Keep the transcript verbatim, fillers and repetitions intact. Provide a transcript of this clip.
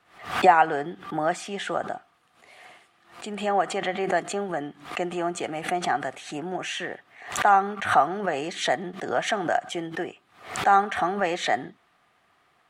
亚伦、摩西说的。今天我借着这段经文跟弟兄姐妹分享的题目是当成为神得胜的军队。当成为神